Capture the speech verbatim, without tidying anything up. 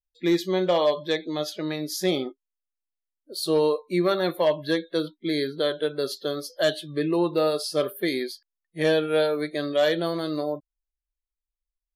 placement of object must remain same. So even if object is placed at a distance h below the surface, here uh, we can write down a note